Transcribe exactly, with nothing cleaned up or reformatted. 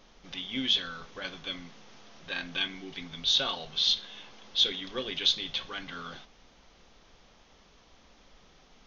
the user rather than, than them moving themselves. So you really just need to render